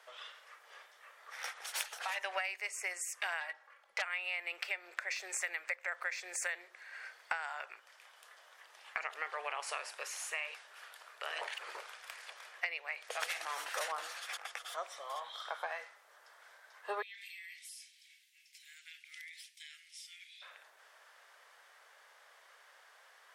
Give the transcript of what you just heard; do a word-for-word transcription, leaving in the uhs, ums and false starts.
By the way, this is uh, Diane and Kim Christensen and Victor Christensen. Um, I don't remember what else I was supposed to say, but anyway. Okay, Mom, go on. That's all. Okay. Who are your parents?